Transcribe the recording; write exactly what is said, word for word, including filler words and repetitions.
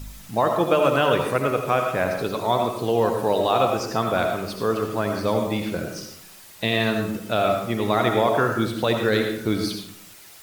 Marco Bellinelli, friend of the podcast, is on the floor for a lot of this comeback when the Spurs are playing zone defense. And, uh, you know, Lonnie Walker, who's played great, who's